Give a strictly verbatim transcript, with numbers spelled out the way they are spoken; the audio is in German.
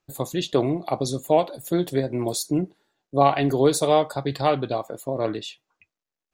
Verpflichtungen aber sofort erfüllt werden mussten, war ein größerer Kapitalbedarf erforderlich.